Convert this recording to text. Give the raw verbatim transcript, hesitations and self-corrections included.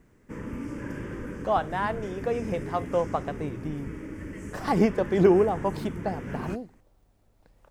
ก่อนหน้านี้ก็ยังเห็นทำตัวปกติดีใครจะไปรู้เราก็คิดแบบนั้น